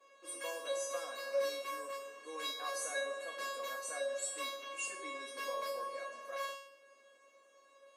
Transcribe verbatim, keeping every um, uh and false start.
First of all, that's fine. That means you're going outside your comfort zone, outside your speed. You should be losing the ball in workouts and practice.